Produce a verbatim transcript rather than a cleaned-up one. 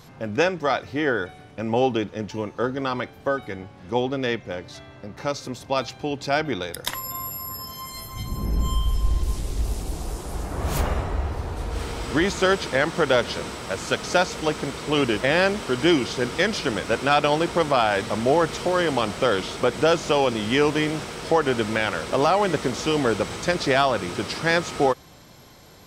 and then brought here and molded into an ergonomic Firkin, Golden Apex, and custom splotch pull tabulator. Research and production has successfully concluded and produced an instrument that not only provides a moratorium on thirst, but does so in a yielding, portative manner, allowing the consumer the potentiality to transport